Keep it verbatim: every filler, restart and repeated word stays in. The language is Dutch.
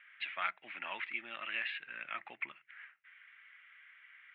Ze vaak of een hoofd-e-mailadres uh, aan koppelen.